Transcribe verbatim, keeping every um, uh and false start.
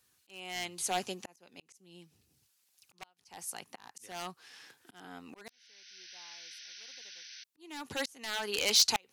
And so I think that's what makes me love tests like that. Yeah. So um, we're going to share with you guys a little bit of a, you know, personality-ish type